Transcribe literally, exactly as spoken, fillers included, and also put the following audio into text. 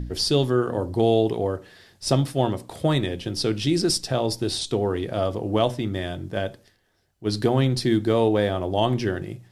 or silver or gold or some form of coinage. And so Jesus tells this story of a wealthy man that was going to go away on a long journey,